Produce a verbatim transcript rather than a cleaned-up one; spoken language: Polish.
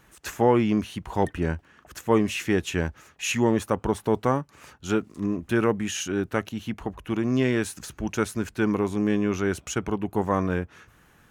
w twoim hip-hopie, w twoim świecie siłą jest ta prostota, że ty robisz taki hip-hop, który nie jest współczesny w tym rozumieniu, że jest przeprodukowany,